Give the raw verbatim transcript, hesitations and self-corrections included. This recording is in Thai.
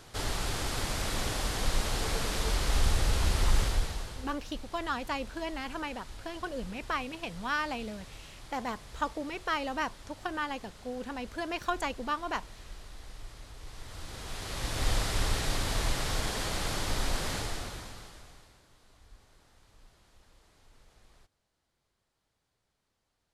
บางทีกูก็น้อยใจเพื่อนนะทำไมแบบเพื่อนคนอื่นไม่ไปไม่เห็นว่าอะไรเลยแต่แบบพอกูไม่ไปแล้วแบบทุกคนมาอะไรกับกูทำไมเพื่อนไม่เข้าใจกูบ้างว่าแบบ